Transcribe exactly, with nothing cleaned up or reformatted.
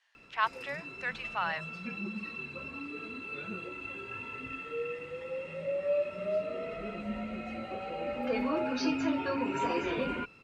Chapter thirty-five. 대구 도시철도 공사에서는